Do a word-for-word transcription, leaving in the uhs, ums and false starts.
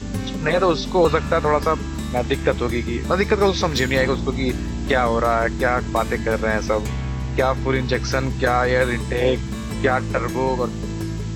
नहीं तो उसको हो सकता है थोड़ा सा दिक्कत होगी कि दिक्कत का समझ नहीं आएगा उसको कि क्या हो रहा है, क्या बातें कर रहे हैं सब, क्या फुल इंजेक्शन, क्या एयर इनटेक, क्या टर्बो और